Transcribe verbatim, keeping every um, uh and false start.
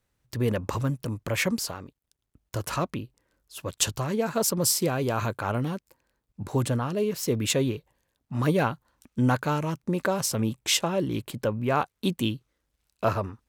त्वेन भवन्तं प्रशंसामि, तथापि स्वच्छतायाः समस्यायाः कारणात् भोजनालयस्य विषये मया नकारात्मिका समीक्षा लेखितव्या इति अहं